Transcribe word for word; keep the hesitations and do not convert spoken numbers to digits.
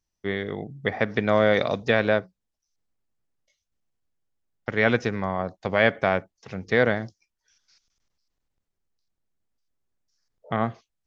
وبيحب إن هو يقضيها لعب. الرياليتي المع- الطبيعية بتاعت فرونتيرا يعني. اه.